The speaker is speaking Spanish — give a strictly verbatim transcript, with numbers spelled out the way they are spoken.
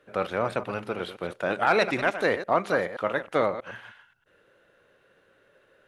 catorce, vamos a poner tu respuesta. ¡Ah, le atinaste! once, correcto.